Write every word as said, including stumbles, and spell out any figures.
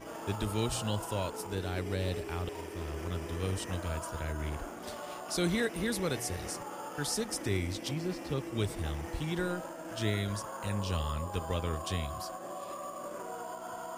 the devotional thoughts that I read out of uh, one of the devotional guides that I read. So here, here's what it says. For six days, Jesus took with him Peter, James, and John, the brother of James.